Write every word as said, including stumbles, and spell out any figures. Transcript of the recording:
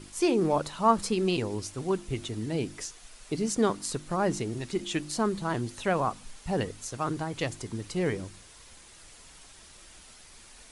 Seeing what hearty meals the wood-pigeon makes, it is not surprising that it should sometimes throw up pellets of undigested material.